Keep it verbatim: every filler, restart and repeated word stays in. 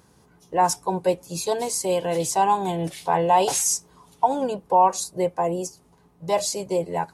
Las competiciones se realizaron en el Palais Omnisports de París-Bercy de la capital francesa.